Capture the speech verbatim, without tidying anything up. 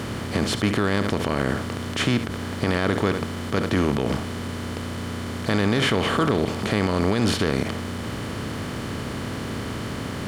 and speaker amplifier, cheap, inadequate, but doable. An initial hurdle came on Wednesday.